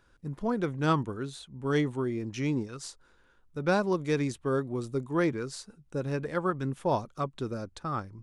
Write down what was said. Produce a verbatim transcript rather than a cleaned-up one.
In point of numbers, bravery, and genius, the Battle of Gettysburg was the greatest that had ever been fought up to that time.